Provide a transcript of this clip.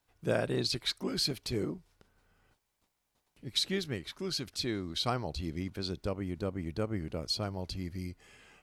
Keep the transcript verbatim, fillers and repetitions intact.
that is exclusive to, excuse me, exclusive to SimulTV. Visit w w w dot simul t v